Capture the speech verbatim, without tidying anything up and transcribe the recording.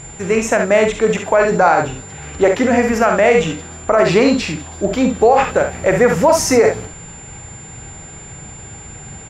residência médica de qualidade. E aqui no Revisamed, pra gente, o que importa é ver você